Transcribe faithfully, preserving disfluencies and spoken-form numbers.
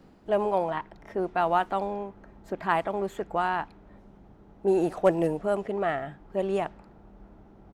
เริ่มงงละคือแปลว่าต้องสุดท้ายต้องรู้สึกว่ามีอีกคนหนึ่งเพิ่มขึ้นมาเพื่อเรียก